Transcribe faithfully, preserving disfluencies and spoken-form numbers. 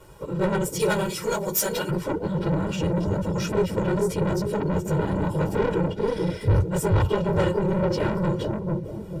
wenn man das Thema noch nicht hundert Prozent dann gefunden hat, danach stelle ich mich einfach auch schwierig vor, dann das Thema zu finden, was dann einen auch erfüllt und was dann auch dort noch bei der Community ankommt.